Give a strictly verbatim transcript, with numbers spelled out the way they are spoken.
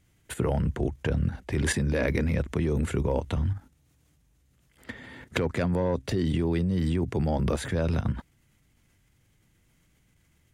från porten till sin lägenhet på Jungfrugatan. Klockan var tio i nio på måndagskvällen.